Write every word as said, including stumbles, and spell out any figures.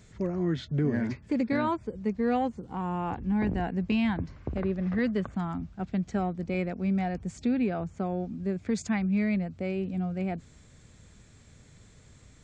four hours doing. Yeah. See, the girls, yeah. the girls, uh, nor the the band had even heard this song up until the day that we met at the studio. So the first time hearing it, they, you know, they had